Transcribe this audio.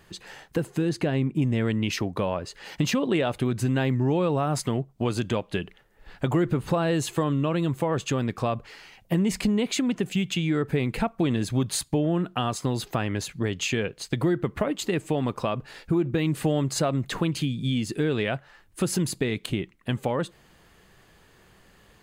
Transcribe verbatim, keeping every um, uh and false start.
the first game in their initial guise, and shortly afterwards the name Royal Arsenal was adopted. A group of players from Nottingham Forest joined the club, and this connection with the future European Cup winners would spawn Arsenal's famous red shirts. The group approached their former club, who had been formed some twenty years earlier, for some spare kit, and Forest